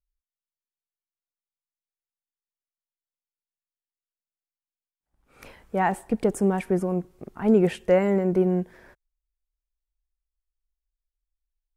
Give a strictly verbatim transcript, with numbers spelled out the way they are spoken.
Ja, es gibt ja zum Beispiel so ein, einige Stellen, in denen